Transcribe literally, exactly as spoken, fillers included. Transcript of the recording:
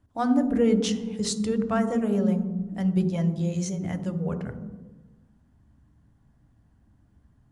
On the bridge, he stood by the railing and began gazing at the water.